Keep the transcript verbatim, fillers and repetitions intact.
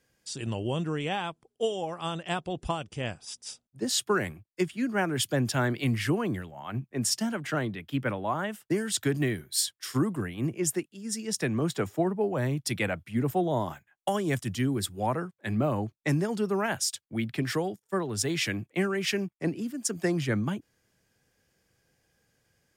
in the Wondery app or on Apple Podcasts. This spring, if you'd rather spend time enjoying your lawn instead of trying to keep it alive, there's good news. TruGreen is the easiest and most affordable way to get a beautiful lawn. All you have to do is water and mow, and they'll do the rest. Weed control, fertilization, aeration, and even some things you might